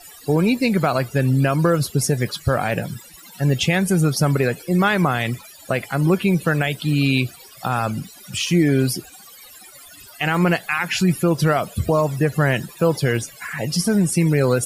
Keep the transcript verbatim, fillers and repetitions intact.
But when you think about like the number of specifics per item and the chances of somebody, like in my mind, like I'm looking for Nike um, shoes and I'm going to actually filter out twelve different filters, it just doesn't seem realistic.